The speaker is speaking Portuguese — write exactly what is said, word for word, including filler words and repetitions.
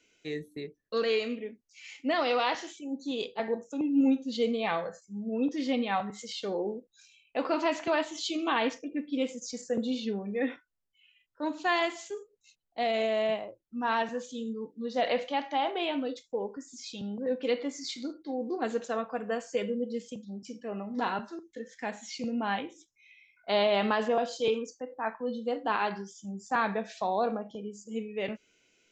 esse. Lembro. Não, eu acho, assim, que a Globo foi muito genial, assim, muito genial nesse show. Eu confesso que eu assisti mais porque eu queria assistir Sandy Júnior. Confesso. É, mas, assim, no, no, eu fiquei até meia-noite e pouco assistindo. Eu queria ter assistido tudo, mas eu precisava acordar cedo no dia seguinte, então não dava para ficar assistindo mais. É, mas eu achei um espetáculo de verdade, assim, sabe? A forma que eles reviveram